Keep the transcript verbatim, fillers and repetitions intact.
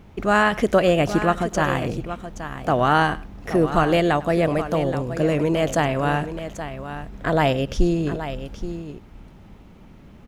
คิดว่าคือตัวเองอะคิดว่าเข้าใจแต่ว่าคือพอเล่นเราก็ยังไม่ตรงก็เลยไม่แน่ใจว่าอะไรที่อะไรที่